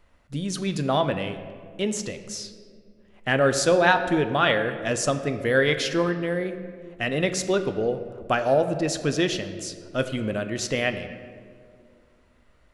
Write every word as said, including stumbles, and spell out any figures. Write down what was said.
These we denominate instincts, and are so apt to admire as something very extraordinary and inexplicable by all the disquisitions of human understanding.